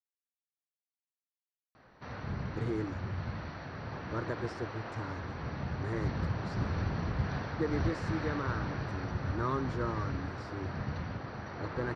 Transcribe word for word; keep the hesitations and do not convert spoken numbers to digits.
Brillano. Guarda questo puttane. Mento così. Devi vestiti amanti, non Johnny, sì. Ho appena